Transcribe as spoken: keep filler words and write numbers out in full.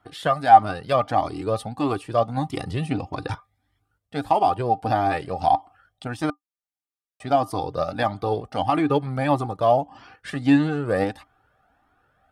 商家们要找一个从各个渠道都能点进去的货架，这个淘宝就不太友好，就是现在渠道走的量都转化率都没有这么高，是因为